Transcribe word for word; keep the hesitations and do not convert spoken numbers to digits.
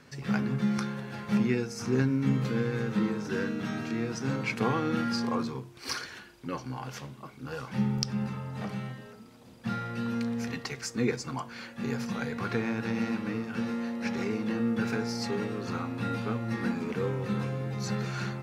Sie alle. Wir sind, wir sind, wir sind stolz. Also nochmal von, naja. Für den Text, ne, jetzt nochmal. Wir Freibeuter der Meere stehen immer fest zusammen, komm mit uns.